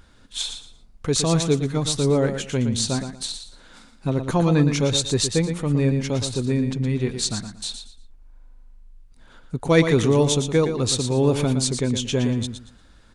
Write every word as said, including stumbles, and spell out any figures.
precisely because they were extreme sects, had a common interest distinct from the interest of the intermediate sects. The Quakers were also guiltless of all offence against James,